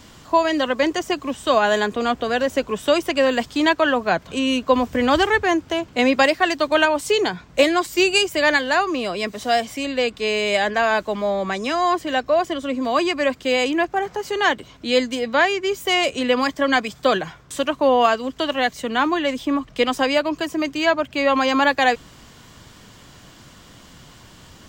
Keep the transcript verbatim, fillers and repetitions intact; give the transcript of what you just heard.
Joven de repente se cruzó, adelantó un auto verde, se cruzó y se quedó en la esquina con los gatos. Y como frenó de repente, eh, mi pareja le tocó la bocina. Él nos sigue y se gana al lado mío y empezó a decirle que andaba como mañoso y la cosa. Y nosotros dijimos, oye, pero es que ahí no es para estacionar. Y él va y dice y le muestra una pistola. Nosotros como adultos reaccionamos y le dijimos que no sabía con qué se metía porque íbamos a llamar a Carabineros.